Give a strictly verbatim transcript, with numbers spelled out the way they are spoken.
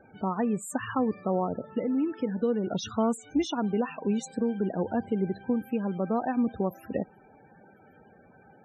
قطاعي الصحة والطوارئ، لأنه يمكن هدول الأشخاص مش عم بيلحقوا يشتروا بالأوقات اللي بتكون فيها البضائع متوفرة.